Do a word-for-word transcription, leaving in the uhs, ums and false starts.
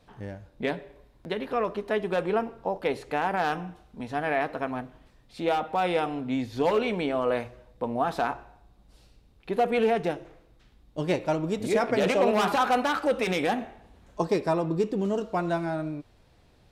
Yeah. Ya. Jadi kalau kita juga bilang, oke okay, sekarang misalnya rakyat akan mengatakan siapa yang dizolimi oleh penguasa, kita pilih aja. Oke, okay, kalau begitu ya, siapa yang jadi penguasa akan takut ini kan? Oke, okay, kalau begitu menurut pandangan